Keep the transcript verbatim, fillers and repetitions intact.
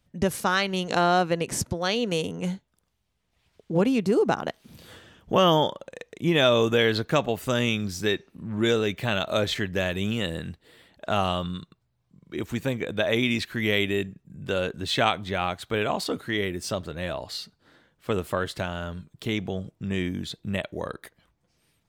defining of and explaining, what do you do about it? Well, you know, there's a couple things that really kind of ushered that in. Um, if we think the eighties created the, the shock jocks, but it also created something else for the first time, cable news network.